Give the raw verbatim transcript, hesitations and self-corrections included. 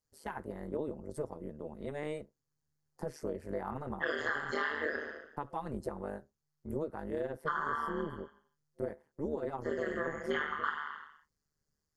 夏天游泳是最好的运动，因为它水是凉的嘛，它帮你降温，你就会感觉非常的舒服。对，如果要是对游泳